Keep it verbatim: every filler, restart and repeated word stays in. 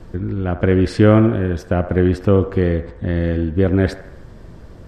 La previsión está previsto que el viernes